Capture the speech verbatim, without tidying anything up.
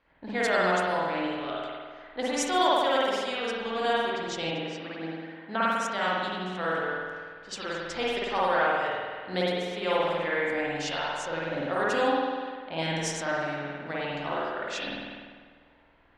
And here's our much more rainy look. And if we still don't feel like the hue is blue enough, we can change it. So we can knock this down even further to sort of take the color out of it and make it feel like a very grainy shot. So again, original, and this is our new rain color correction.